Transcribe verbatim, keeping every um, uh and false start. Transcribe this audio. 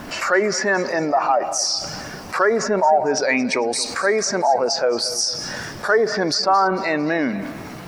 Praise him in the heights. Praise him, all his angels. Praise him, all his hosts. Praise him, sun and moon.